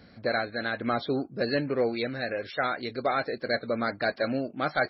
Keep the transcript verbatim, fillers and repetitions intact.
ደራዘና አድማሱ በዘንድሮው የመኸር እርሻ የግብአት እጥረት በማጋጠሙ ማሳ